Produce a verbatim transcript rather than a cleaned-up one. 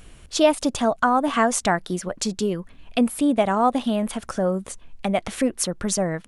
She has to tell all the house darkies what to do and see that all the hands have clothes and that the fruits are preserved.